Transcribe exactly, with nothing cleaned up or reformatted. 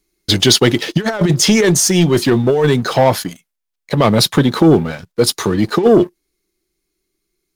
You're just waking. You're having T N C with your morning coffee. Come on, that's pretty cool, man. That's pretty cool.